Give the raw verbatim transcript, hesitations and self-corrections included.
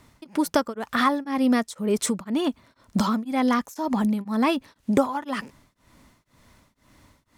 पुस्तकहरू आलमारीमा छोडेछु भने धमिरा लाग्छ भन्ने मलाई डर लाग्छ।